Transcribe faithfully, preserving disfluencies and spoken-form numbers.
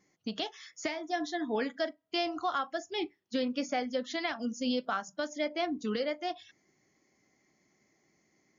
ठीक है। Cell junction hold करते हैं इनको आपस में, जो इनके सेल जंक्शन है उनसे ये पास पास रहते हैं, जुड़े रहते हैं।